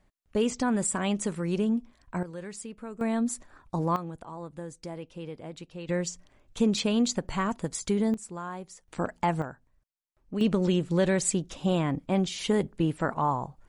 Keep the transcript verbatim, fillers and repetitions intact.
Based on the science of reading, our literacy programs, along with all of those dedicated educators, can change the path of students' lives forever. We believe literacy can and should be for all.